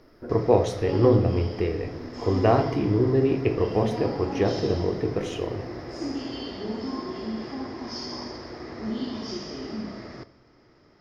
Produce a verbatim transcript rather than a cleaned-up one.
Proposte non da mettere, con dati, numeri e proposte appoggiate da molte persone.